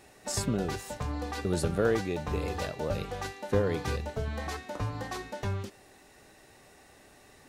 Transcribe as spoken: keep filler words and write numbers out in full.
Smooth. It was a very good day that way. Very good.